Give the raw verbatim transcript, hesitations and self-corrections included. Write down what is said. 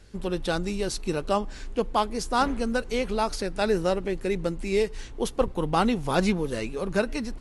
तोले चांदी या इसकी रकम जो पाकिस्तान के अंदर एक लाख सैंतालीस हज़ार रुपये करीब बनती है, उस पर कुर्बानी वाजिब हो जाएगी और घर के